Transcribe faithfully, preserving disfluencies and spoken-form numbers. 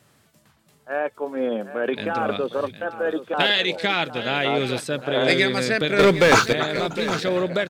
Eccomi, eh, Riccardo, sono sempre Riccardo. Eh, Riccardo, dai, io sono sempre... Mi chiama sempre per... Roberto. Eh, ma prima c'avevo Roberto.